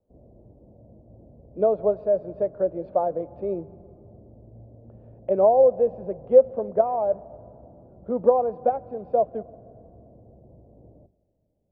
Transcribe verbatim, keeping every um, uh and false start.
Notice what it says in Second Corinthians five eighteen. And all of this is a gift from God, who brought us back to himself through